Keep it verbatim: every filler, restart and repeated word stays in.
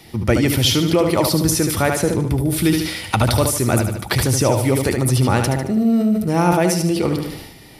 Bei ihr verschwimmt, glaube ich, auch so ein bisschen Freizeit und beruflich, aber trotzdem, also du kennst das ja auch, wie oft denkt man sich im Alltag, hm, ja, weiß ich nicht, ob ich...